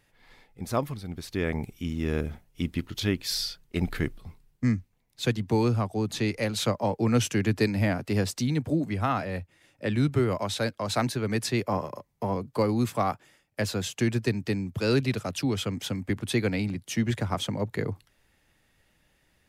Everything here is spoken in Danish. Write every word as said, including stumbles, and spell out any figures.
en samfundsinvestering i, øh, i biblioteksindkøbet. Mm. Så de både har råd til altså at understøtte den her, det her stigende brug, vi har af, af lydbøger, og, og samtidig være med til at, at gå ud fra, altså støtte den, den brede litteratur, som, som bibliotekerne egentlig typisk har haft som opgave.